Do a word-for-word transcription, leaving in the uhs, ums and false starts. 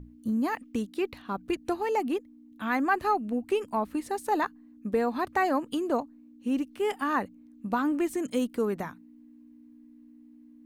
ᱤᱧᱟᱹᱜ ᱴᱤᱠᱤᱴ ᱦᱟᱹᱯᱤᱫ ᱫᱚᱦᱚᱭ ᱞᱟᱹᱜᱤᱫ ᱟᱭᱢᱟ ᱫᱷᱟᱣ ᱵᱩᱠᱤᱝ ᱚᱯᱷᱤᱥᱟᱨ ᱥᱟᱞᱟᱜ ᱵᱮᱣᱦᱟᱨ ᱛᱟᱭᱚᱢ ᱤᱧ ᱫᱚ ᱦᱤᱨᱠᱷᱟᱹ ᱟᱨ ᱵᱟᱝᱵᱮᱥᱤᱧ ᱟᱹᱭᱠᱟᱹᱣ ᱮᱫᱟ ᱾